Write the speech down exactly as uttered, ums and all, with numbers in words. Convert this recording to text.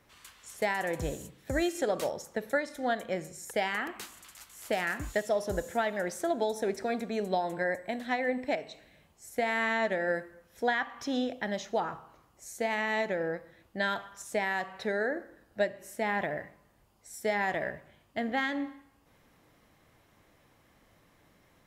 Saturday. Three syllables. The first one is sa, sa. That's also the primary syllable, so it's going to be longer and higher in pitch. Satter, flap T and a schwa. Satter, not satter, but satter, satter. And then